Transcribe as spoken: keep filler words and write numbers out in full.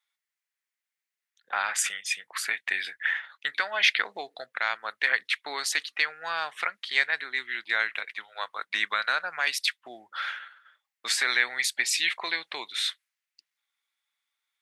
Ah, sim, sim, com certeza. Então acho que eu vou comprar, mano. Tem- tipo, eu sei que tem uma franquia, né, de livro diário da- de uma ba- de banana, mas tipo, você lê um específico ou leu todos?